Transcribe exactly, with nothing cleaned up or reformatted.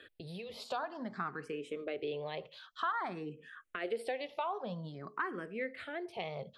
you starting the conversation by being like, hi, I just started following you. I love your content.